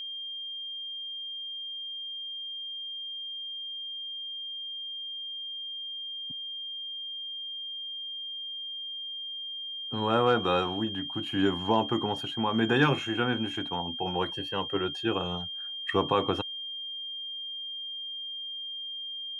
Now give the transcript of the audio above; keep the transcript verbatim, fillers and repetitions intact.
Ouais, ouais, bah oui, du coup, tu vois un peu comment c'est chez moi. Mais d'ailleurs, je suis jamais venu chez toi, hein, pour me rectifier un peu le tir. Euh, je vois pas à quoi ça.